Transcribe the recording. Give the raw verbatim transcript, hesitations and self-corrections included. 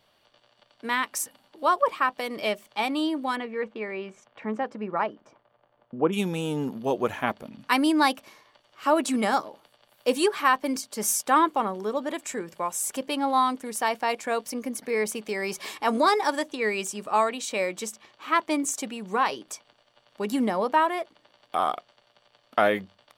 Max, what would happen if any one of your theories turns out to be right? What do you mean, what would happen? I mean, like, how would you know? If you happened to stomp on a little bit of truth while skipping along through sci-fi tropes and conspiracy theories, and one of the theories you've already shared just happens to be right, would you know about it? Uh, I